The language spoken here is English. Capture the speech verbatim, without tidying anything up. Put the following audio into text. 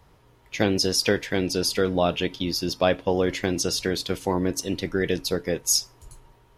Transistor-transistor logic uses bipolar transistors to form its integrated circuits.